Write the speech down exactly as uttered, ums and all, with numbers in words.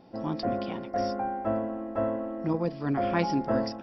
quantum mechanics, nor with Werner Heisenberg's